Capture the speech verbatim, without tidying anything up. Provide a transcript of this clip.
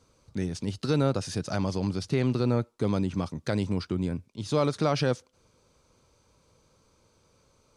Nee, ist nicht drinne, das ist jetzt einmal so im System drinne, können wir nicht machen, kann ich nur stornieren. Ich so, alles klar, Chef.